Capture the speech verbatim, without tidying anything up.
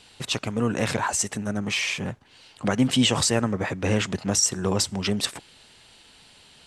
عرفتش اكمله للاخر، حسيت ان انا مش. وبعدين في شخصيه انا ما بحبهاش بتمثل، اللي هو اسمه جيمس